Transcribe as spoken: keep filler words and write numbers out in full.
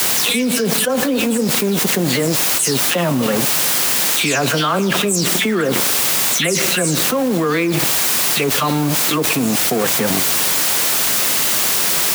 Jesus doesn't even seem to convince his family. He has an unclean spirit, makes them so worried they come looking for him.